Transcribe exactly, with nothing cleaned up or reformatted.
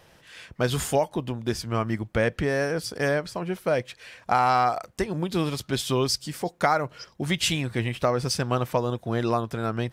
Mas o foco do, desse meu amigo Pepe é, é sound effect. Ah, tem muitas outras pessoas que focaram. O Vitinho, que a gente estava essa semana falando com ele lá no treinamento,